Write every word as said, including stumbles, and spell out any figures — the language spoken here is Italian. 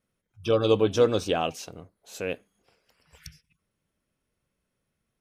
Giorno dopo giorno si alzano. Sì.